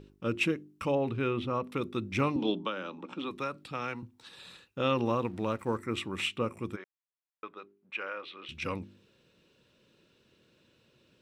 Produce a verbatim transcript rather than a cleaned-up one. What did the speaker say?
a chick called his outfit the Jungle Band, because at that time, uh, a lot of black orchestras were stuck with the idea that jazz is jungle.